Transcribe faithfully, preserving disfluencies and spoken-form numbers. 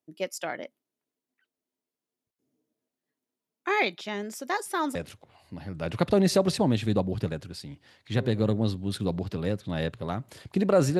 get started. All right, Jen. So that sounds elétrico, na realidade. O Capital Inicial principalmente veio do Aborto Elétrico, assim. Que já pegaram algumas músicas do Aborto Elétrico na época lá. Porque em Brasília